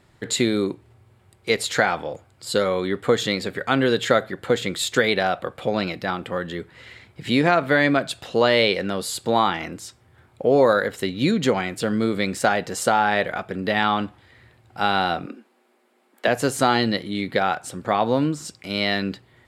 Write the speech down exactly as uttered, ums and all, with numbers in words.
to its travel. So you're pushing, so if you're under the truck, you're pushing straight up or pulling it down towards you. If you have very much play in those splines, or if the U-joints are moving side to side or up and down, um, that's a sign that you got some problems, and